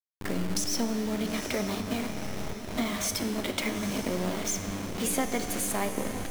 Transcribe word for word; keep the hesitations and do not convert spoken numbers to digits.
So one morning after a nightmare, I asked him what a Terminator was. He said that it's a cyborg,